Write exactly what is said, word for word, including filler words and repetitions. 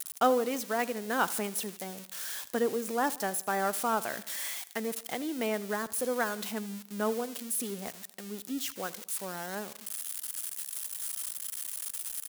"Oh, it is ragged enough," answered they, "but it was left us by our father, and if any man wraps it around him, no one can see him, and we each want it for our own."